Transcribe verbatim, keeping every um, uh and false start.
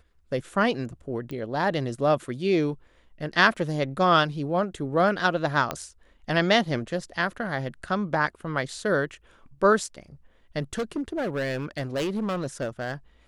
They frightened the poor dear lad in his love for you, and after they had gone he wanted to run out of the house, and I met him just after I had come back from my search, bursting, and took him to my room and laid him on the sofa,